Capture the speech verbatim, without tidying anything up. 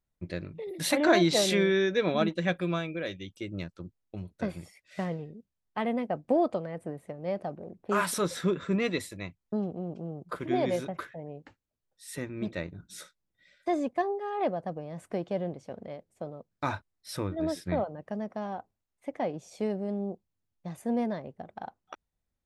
みたいな。世界一周でも割とひゃくまんえんぐらいでいけんやと思ったよね。確かに。あれなんかボートのやつですよね、多分。あ、そうです。船ですね。うんうんうん。クルーズ確かに船みたいな。時間があれば多分安くいけるんでしょうね。そのあ、そうですね。の人はなかなか世界一周分休めないから。